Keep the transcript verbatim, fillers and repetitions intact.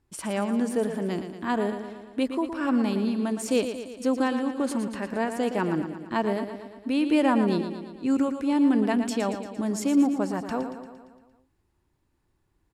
सायाव नोजोर होनो आरो बेखौ फाहामनायनि मोनसे जौगालु गसंथाग्रा जायगामोन आरो बे बेरामनि इउर'पियान मोनदांथियाव मोनसे मख'जाथाव